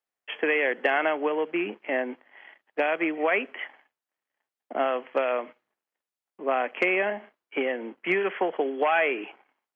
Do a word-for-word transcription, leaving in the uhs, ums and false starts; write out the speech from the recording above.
today are Donna Willoughby and Gabi White of uh, Lahaina in beautiful Hawaii.